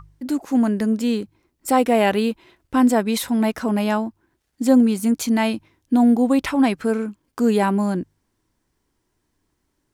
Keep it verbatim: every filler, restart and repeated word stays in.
दुखु मोनदों दि जायगायारि पान्जाबी संनाय खावनायाव जों मिजिं थिनाय नंगुबै थावनायफोर गैयामोन।